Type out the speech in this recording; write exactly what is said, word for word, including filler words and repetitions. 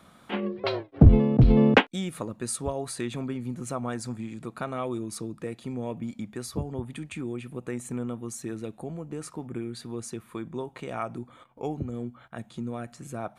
E fala pessoal, sejam bem-vindos a mais um vídeo do canal. Eu sou o Tecmob e pessoal, no vídeo de hoje eu vou estar ensinando a vocês a como descobrir se você foi bloqueado ou não aqui no WhatsApp.